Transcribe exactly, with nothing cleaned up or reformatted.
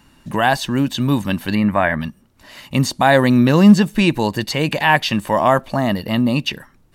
grassroots movement for the environment, inspiring millions of people to take action for our planet and nature.